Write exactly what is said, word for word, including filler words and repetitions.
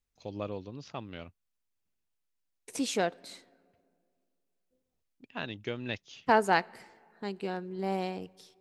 Kollar olduğunu sanmıyorum. Tişört. Yani gömlek. Kazak. Ha gömlek.